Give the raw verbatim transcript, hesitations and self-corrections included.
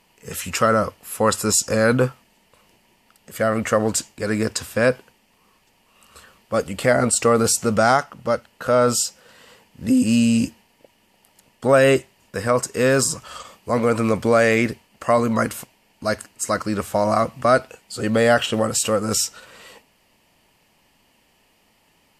if you try to force this in, if you're having trouble getting it to fit. But you can store this in the back, but because the blade, the hilt is longer than the blade, probably might, like, it's likely to fall out. But, so you may actually want to store this